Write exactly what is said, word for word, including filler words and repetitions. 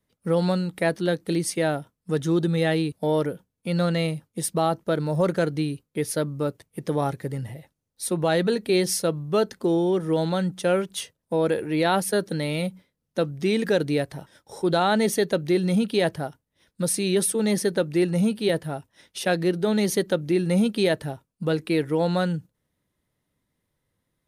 Roman Catholic کلیسیا وجود میں آئی اور انہوں نے اس بات پر مہر کر دی کہ سبت اتوار کا دن ہے۔ سو بائبل کے سبت کو رومن چرچ اور ریاست نے تبدیل کر دیا تھا۔ خدا نے اسے تبدیل نہیں کیا تھا، مسیح یسوع نے اسے تبدیل نہیں کیا تھا، شاگردوں نے اسے تبدیل نہیں کیا تھا، بلکہ رومن